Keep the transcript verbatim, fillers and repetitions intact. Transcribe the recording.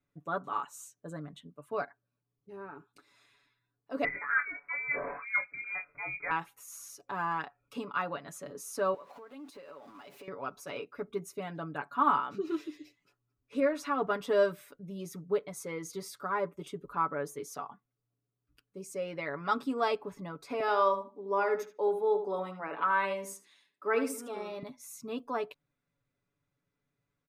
blood loss, as I mentioned before. Yeah. Okay. Deaths uh, came eyewitnesses. So according to my favorite website, cryptids fandom dot com, here's how a bunch of these witnesses described the chupacabras they saw. They say they're monkey-like with no tail, large oval glowing red eyes, gray skin, snake-like